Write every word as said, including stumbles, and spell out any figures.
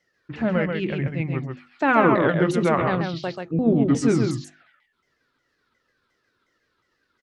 time I'd eat anything with flour, and this was I was just like, ooh, this is